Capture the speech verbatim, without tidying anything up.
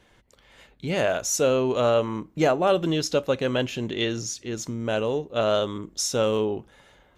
Yeah, so um, yeah, a lot of the new stuff, like I mentioned, is is metal. Um, so